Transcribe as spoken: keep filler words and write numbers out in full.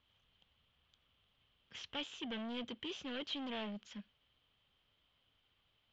Спасибо, мне эта песня очень нравится.